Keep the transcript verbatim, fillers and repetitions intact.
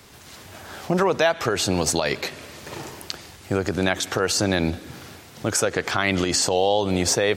Wonder what that person was like. You look at the next person and looks like a kindly soul, and you say,